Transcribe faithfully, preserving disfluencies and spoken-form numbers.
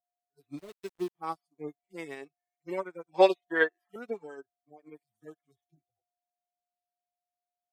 as much as we possibly can in order that the Holy Spirit, through the Word, might make a difference.